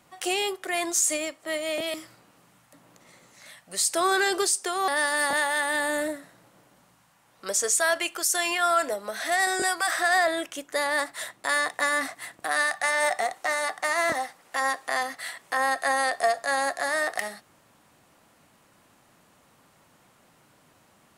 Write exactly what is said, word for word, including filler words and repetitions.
aking prinsipe, gusto na gusto ka. Masasabi ko sa'yo na mahal na mahal kita. Ah ah ah ah ah ah ah ah ah ah ah ah ah.